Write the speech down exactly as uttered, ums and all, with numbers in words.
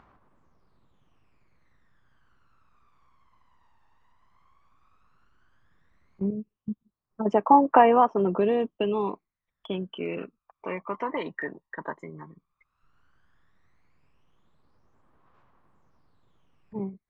うん。あ、じゃ、今回はそのグループの研究ということで行く形になる。うん。